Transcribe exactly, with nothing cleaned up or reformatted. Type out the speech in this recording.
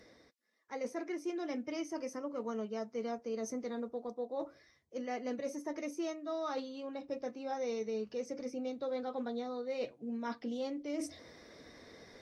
Al estar creciendo la empresa, que es algo que, bueno, ya te, te irás enterando poco a poco, la, la empresa está creciendo, hay una expectativa de, de que ese crecimiento venga acompañado de más clientes.